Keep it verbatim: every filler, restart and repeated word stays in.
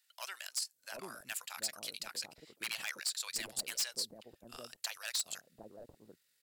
other meds that other are nephrotoxic or kidney toxic may be at higher risk. So examples, N SAIDs, uh, diuretics, those are